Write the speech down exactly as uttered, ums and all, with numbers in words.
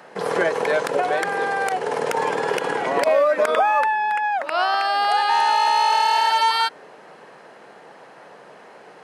Stretch that momentum. Oh, no.